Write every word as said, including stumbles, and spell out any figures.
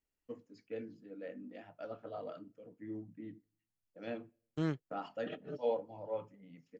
سوفت سكيلز، لاني هبقى داخل على انترفيو جديد. تمام. امم فهحتاج اطور مهاراتي في